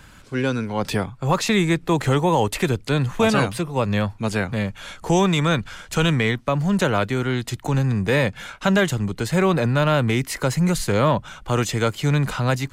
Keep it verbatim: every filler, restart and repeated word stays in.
보려는 것 같아요. 확실히 이게 또 결과가 어떻게 됐든 후회는 맞아요. 없을 것 같네요. 맞아요. 네, 고은님은 저는 매일 밤 혼자 라디오를 듣곤 했는데 한 달 전부터 새로운 엔나나 메이트가 생겼어요. 바로 제가 키우는 강아지